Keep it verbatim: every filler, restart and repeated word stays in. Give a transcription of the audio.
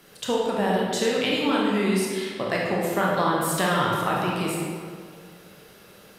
talk about it too. Anyone who's what they call frontline staff, I think is